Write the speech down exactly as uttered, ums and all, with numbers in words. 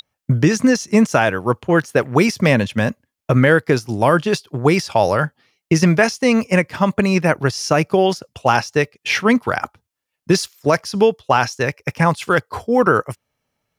Business Insider reports that Waste Management, America's largest waste hauler, is investing in a company that recycles plastic shrink wrap. This flexible plastic accounts for a quarter of